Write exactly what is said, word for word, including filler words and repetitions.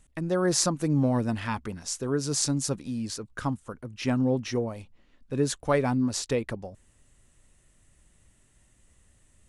And there is something more than happiness. There is a sense of ease, of comfort, of general joy that is quite unmistakable.